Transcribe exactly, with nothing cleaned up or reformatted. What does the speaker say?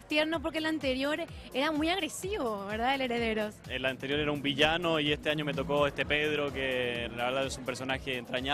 tierno porque el anterior era muy agresivo, ¿verdad? El Herederos. El anterior era un villano y este año me tocó este Pedro, que la verdad es un personaje entrañable.